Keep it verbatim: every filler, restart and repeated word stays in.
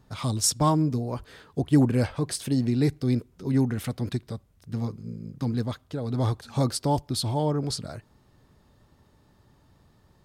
halsband då, och gjorde det högst frivilligt och, in, och gjorde det för att de tyckte att det var, de blev vackra och det var hög, hög status att ha dem och sådär.